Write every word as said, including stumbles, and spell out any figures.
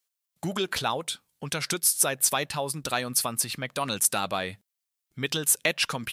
Google Cloud unterstützt seit zweitausenddreiundzwanzig McDonald's dabei, mittels Edge Computing